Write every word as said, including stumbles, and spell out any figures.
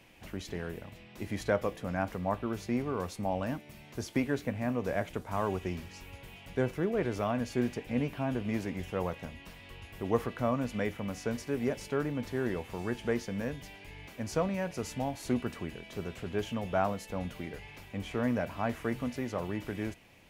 three stereo. If you step up to an aftermarket receiver or a small amp, the speakers can handle the extra power with ease. Their three-way design is suited to any kind of music you throw at them. The woofer cone is made from a sensitive yet sturdy material for rich bass and mids, and Sony adds a small super tweeter to the traditional balanced tone tweeter, ensuring that high frequencies are reproduced